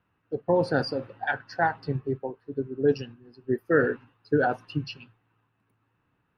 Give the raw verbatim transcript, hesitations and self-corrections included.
The process of attracting people to the religion is referred to as teaching.